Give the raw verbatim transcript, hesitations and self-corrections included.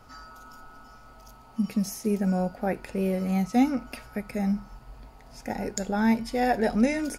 You can see them all quite clearly, I think. If I can just get out the light, yeah, little moons.